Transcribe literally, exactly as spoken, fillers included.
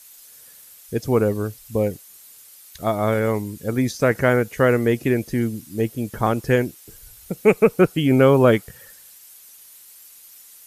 it's whatever. But I, I um at least I kind of try to make it into making content. You know, like